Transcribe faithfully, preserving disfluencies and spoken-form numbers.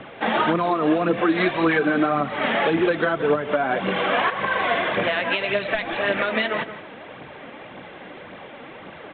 went on and won it pretty easily, and then uh, they, they grabbed it right back. Yeah, again, it goes back to momentum.